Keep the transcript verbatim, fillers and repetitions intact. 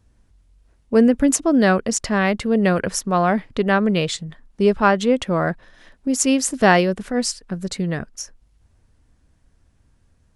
When the principal note is tied to a note of smaller denomination, the appoggiatura receives the value of the first of the two notes.